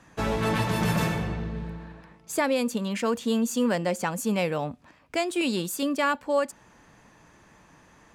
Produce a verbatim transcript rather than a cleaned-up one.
下面请您收听新闻的详细内容。根据以新加坡